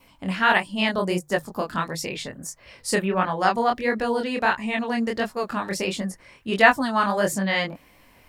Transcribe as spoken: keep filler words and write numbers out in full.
and how to handle these difficult conversations. So if you want to level up your ability about handling the difficult conversations, you definitely want to listen in.